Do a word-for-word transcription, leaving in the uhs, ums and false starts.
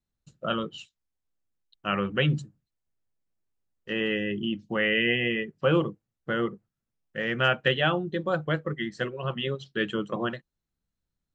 a los, a los veinte. Eh, y fue, fue duro, fue duro. Eh, me adapté ya un tiempo después porque hice algunos amigos, de hecho otros jóvenes,